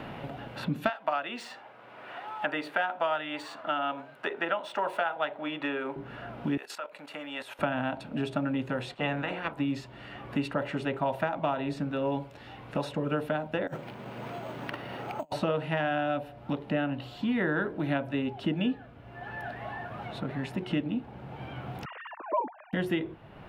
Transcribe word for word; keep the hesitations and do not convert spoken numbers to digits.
some fat bodies. And these fat bodies, um, they, they don't store fat like we do with subcutaneous fat just underneath our skin. They have these these structures they call fat bodies, and they'll they'll store their fat there. Also have, look down in here, we have the kidney. So here's the kidney. Here's the